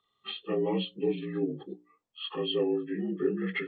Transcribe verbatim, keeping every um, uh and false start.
«З палас до злюбу», – сказав він, дивлячись